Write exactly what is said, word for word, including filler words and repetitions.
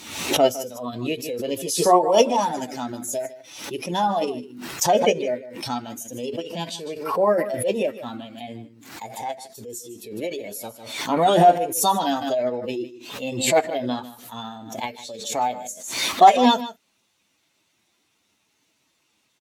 posted on YouTube. And if you scroll way down in the comments there, you can not only type in your comments to me, but you can actually record a video comment and attach it to this YouTube video. So I'm really hoping someone out there will be intrepid enough um, to actually try this. But, you know,